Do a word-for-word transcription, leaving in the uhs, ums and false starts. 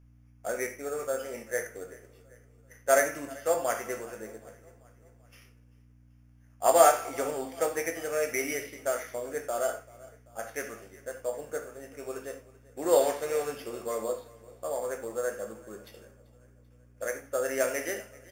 আমি ব্যক্তিগতভাবে তার সঙ্গে ইন্টারঅ্যাক্ট করে দেখেছি, তারা কিন্তু উৎসব মাটিতে বসে দেখেছে। আবার যখন উৎসব দেখেছি, যখন আমি বেরিয়ে এসেছি, তার সঙ্গে তারা আজকের প্রতিনিধি, তার তখনকার প্রতিনিধিকে বলেছে পুরো আমার সঙ্গে বলেন ছবি করো বস, সব আমাদের কলকাতার যাদবপুরের ছেলে। তারা কিন্তু তাদের ইয়াং এজে